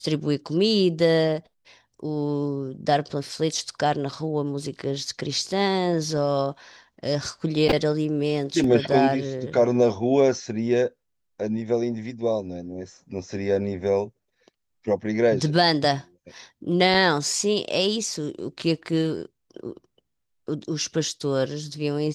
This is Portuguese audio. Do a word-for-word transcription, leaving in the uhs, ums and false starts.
distribuir comida, o dar panfletos, tocar na rua músicas de cristãs ou eh, recolher alimentos Sim, para mas quando dar. disse eh, tocar na rua seria a nível individual, não é? Não é- não seria a nível própria De igreja. banda. Não, sim, é isso. O que é que o- o- os pastores deviam